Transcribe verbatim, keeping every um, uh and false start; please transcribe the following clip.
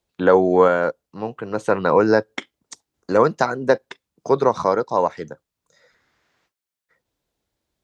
لو ممكن مثلًا أقول لك لو أنت عندك قدرة خارقة واحدة